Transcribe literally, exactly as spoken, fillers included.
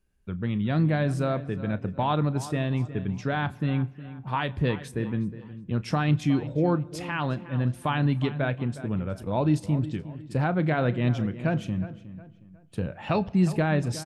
They're bringing young guys up. They've been at the bottom of the standings. They've been drafting high picks. They've been, you know, trying to hoard talent and then finally get back into the window. That's what all these teams do. To have a guy like Andrew McCutchen to help these guys